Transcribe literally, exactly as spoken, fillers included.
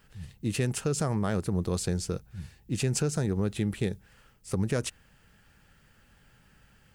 以前车上哪有这么多 sensor？ 以前车上有没有晶片？什么叫